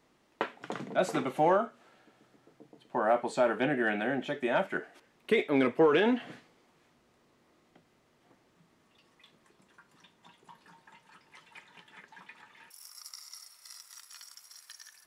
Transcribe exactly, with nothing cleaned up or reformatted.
That's the before. Let's pour our apple cider vinegar in there and check the after. Okay, I'm going to pour it in.